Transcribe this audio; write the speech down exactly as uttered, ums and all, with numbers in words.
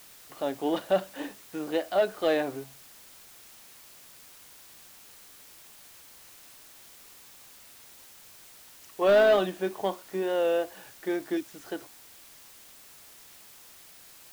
Un combat, ce serait incroyable. Ouais, on lui fait croire que, euh, que, que ce serait trop